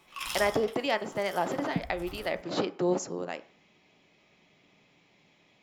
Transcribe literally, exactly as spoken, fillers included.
and I totally understand it lah so that's why I really like appreciate those who like